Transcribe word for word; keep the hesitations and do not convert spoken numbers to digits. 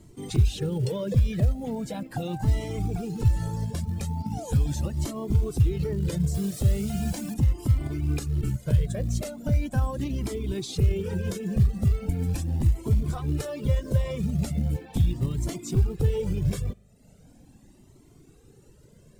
只剩我一人无家可归。都说脚步催人人自醉，百转千回到底为了谁？滚烫的眼泪滴落在酒杯。